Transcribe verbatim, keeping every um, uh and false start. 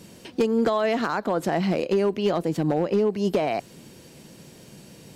應該下一個就係 A O B， 我哋就冇 A O B 嘅。